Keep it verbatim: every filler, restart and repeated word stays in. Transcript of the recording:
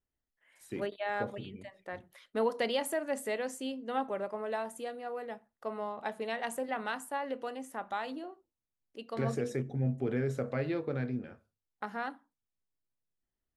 Voy Sí, a, voy a cojines. intentar. Me gustaría hacer de cero, sí. No me acuerdo cómo la hacía mi abuela. Como al final haces la masa, le pones zapallo y como Clase que... hacer como un puré de zapallo con harina. Ajá.